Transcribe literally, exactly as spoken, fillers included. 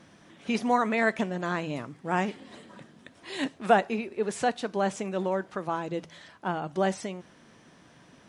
He's more American than I am, right? But it was such a blessing the Lord provided, uh, a blessing